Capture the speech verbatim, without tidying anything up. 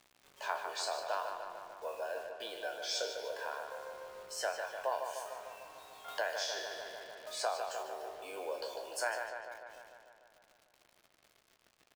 他会上当，我们必能胜过他，向他报复。但是上主与我同在。